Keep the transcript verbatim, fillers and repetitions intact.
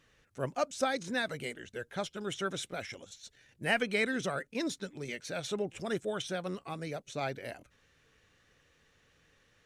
From Upsides Navigators, their customer service specialists. Navigators are instantly accessible twenty-four seven on the Upside app.